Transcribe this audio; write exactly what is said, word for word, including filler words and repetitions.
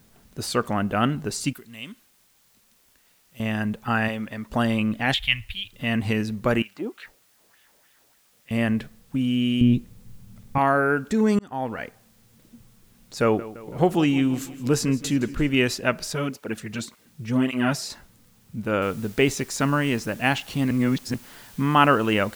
the circle undone, the secret name. And I am playing Ashcan Pete and his buddy Duke. And we are doing all right. So hopefully you've listened to the previous episodes, but if you're just joining us, the, the basic summary is that Ashcan is moderately okay.